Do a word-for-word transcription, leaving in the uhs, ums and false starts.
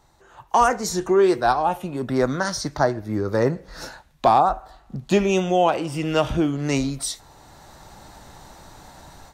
I disagree with that. I think it would be a massive pay-per-view event. But Dillian Whyte is in the Who Needs